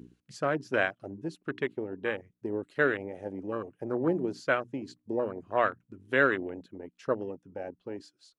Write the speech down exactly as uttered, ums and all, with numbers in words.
Besides that, on this particular day, they were carrying a heavy load, and the wind was southeast, blowing hard, the very wind to make trouble at the bad places.